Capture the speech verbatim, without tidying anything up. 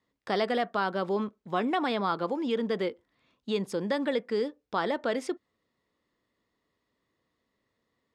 கலகலப்பாகவும் வண்ணமயமாகவும் இருந்தது. என் சொந்தங்களுக்கு பல பரிசு